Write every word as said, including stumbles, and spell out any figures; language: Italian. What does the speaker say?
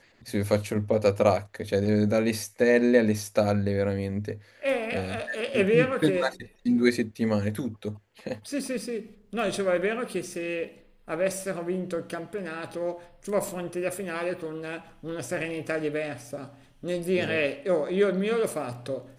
Se faccio il patatrack, cioè deve- dalle stelle alle stalle veramente. È, Eh, è- è- è vero in una che se- in due settimane, tutto. Cioè, sì, sì, sì. No, dicevo, è vero che se avessero vinto il campionato, tu affronti la finale con una serenità diversa. Nel esatto. dire, oh, io il mio l'ho fatto,